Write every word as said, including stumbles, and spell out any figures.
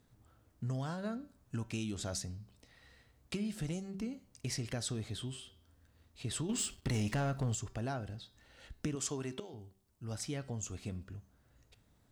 No hagan lo que ellos hacen. Qué diferente es el caso de Jesús. Jesús predicaba con sus palabras, pero sobre todo lo hacía con su ejemplo.